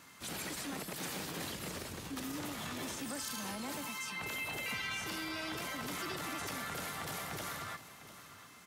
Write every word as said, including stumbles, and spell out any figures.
尽くします。みんなのしぼしはあなたたちを深淵へと導くでしょう。